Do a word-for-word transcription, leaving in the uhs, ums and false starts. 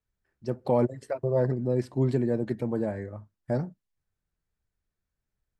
जब कॉलेज का तो ऐसा लगता है स्कूल चले जाए तो कितना मजा आएगा, है ना।